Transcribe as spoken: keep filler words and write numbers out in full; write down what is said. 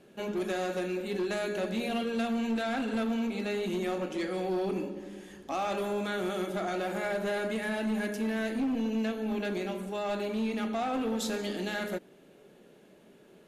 جذاذا إلا كبيرا لهم لعلهم إليه يرجعون قالوا من فعل هذا بآلهتنا إنه لمن الظالمين قالوا سمعنا